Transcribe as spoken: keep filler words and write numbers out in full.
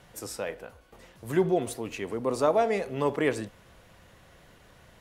сайта. В любом случае выбор за вами, но прежде